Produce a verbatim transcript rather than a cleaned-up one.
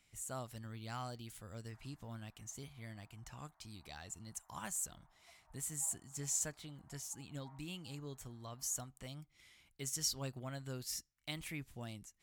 itself and a reality for other people, and I can sit here and I can talk to you guys, and it's awesome. This is just such a, just, you know, being able to love something is just like one of those entry points